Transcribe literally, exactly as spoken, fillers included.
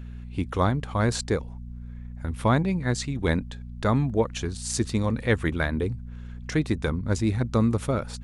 He climbed higher still, and finding as he went dumb watchers sitting on every landing, treated them as he had done the first.